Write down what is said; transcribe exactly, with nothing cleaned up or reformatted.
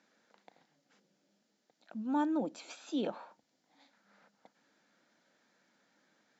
обмануть всех